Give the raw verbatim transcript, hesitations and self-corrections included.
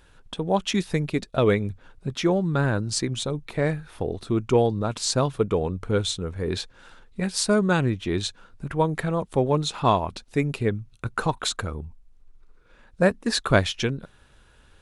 to what you think it owing that your man seems so careful to adorn that self-adorned person of his, yet so manages that one cannot for one's heart think him a coxcomb? Let this question